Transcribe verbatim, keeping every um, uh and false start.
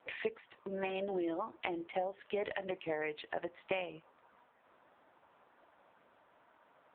fixed main wheel and tail skid undercarriage of its day.